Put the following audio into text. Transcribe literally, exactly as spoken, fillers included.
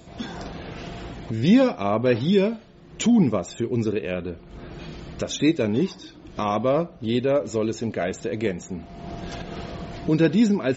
Wir aber hier tun was für unsere Erde. Das steht da nicht, aber jeder soll es im Geiste ergänzen. Unter diesem als